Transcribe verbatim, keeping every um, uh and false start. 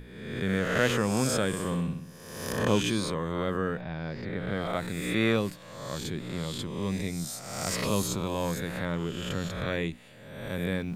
pressure on one side from coaches or whoever uh, to get players back in the field, or to you know to run things as close to the law as they can with return to play, and then